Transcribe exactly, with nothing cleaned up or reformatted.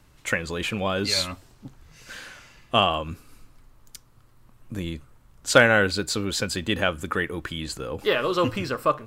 translation-wise. Yeah. Um, the Sayonara's Zetsubou Sensei did have the great O Ps, though. Yeah, those O Ps are fucking